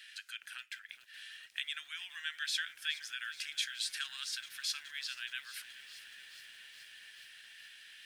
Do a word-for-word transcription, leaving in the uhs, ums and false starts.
It's a good country. And, you know, we all remember certain things that our teachers tell us, and for some reason I never forget.